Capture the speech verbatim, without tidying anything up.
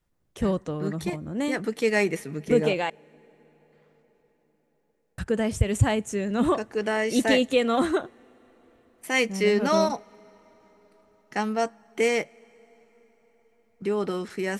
京都の方のね。いや、武家がいいです、武家が。武家が拡大してる最中の拡大イケイケの最中の頑張って領土を増や